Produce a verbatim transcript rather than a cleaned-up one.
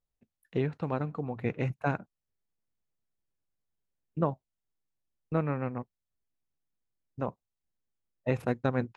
Ellos tomaron como que esta, no, no, no, no, no, no, exactamente.